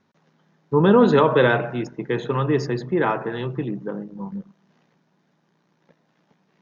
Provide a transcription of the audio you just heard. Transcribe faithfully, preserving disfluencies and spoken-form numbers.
Numerose opere artistiche sono ad essa ispirate e ne utilizzano il nome.